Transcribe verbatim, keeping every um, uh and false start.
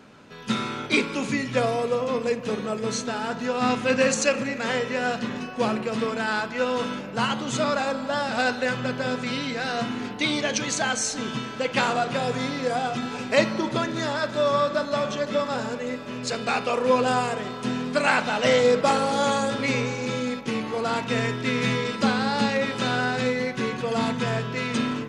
Il tuo figliolo là intorno allo stadio a vedere se rimedia qualche autoradio. La tua sorella è andata via, tira giù i sassi e cavalca via. E tu cognato dall'oggi e domani sei andato a ruolare tra talebani. Piccola che ti vai, vai, piccola che ti